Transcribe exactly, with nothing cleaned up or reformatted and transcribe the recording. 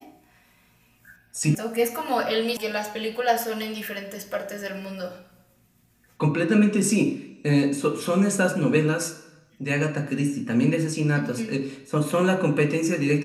Sí. Que es como el mismo, que las películas son en diferentes partes del mundo. Completamente sí. Eh, so, son estas novelas de Agatha Christie, también de asesinatos. Uh-huh. eh, son, son la competencia directa